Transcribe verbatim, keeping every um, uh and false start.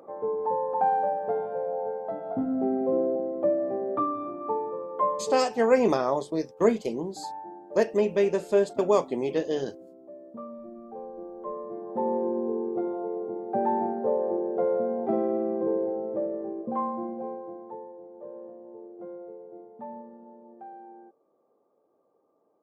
Start your emails with greetings. Let me be the first to welcome you to Earth.